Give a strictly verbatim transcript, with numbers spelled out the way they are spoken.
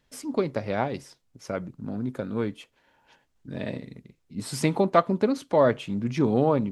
cinquenta reais, sabe? Uma única noite, né? Isso sem contar com transporte, indo de ônibus.